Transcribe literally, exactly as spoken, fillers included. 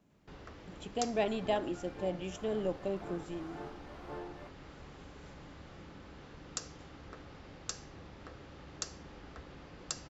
Chicken Briyani Dum is a traditional local cuisine.